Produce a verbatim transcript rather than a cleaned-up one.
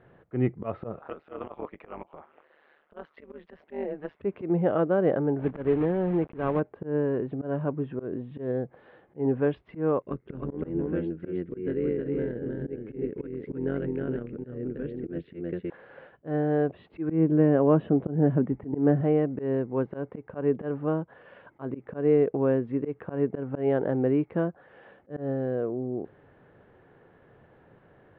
كنيك باسا هذا ما أخوك كلام أخوه راستی بوش دست دست پیکی میه آداره امن ودارینه هنیک دعوت جمله ها بوش ج یونیورسیتی اوکلاهوما یونیورسیتی وداری هنیک وقت سمینار کنا یونیورسیتی ماشي بشتوي لواشنطن هنا هبديتني ما هي بوزارة كاري درفا علي كاري وزير كاري درفا يعني أمريكا و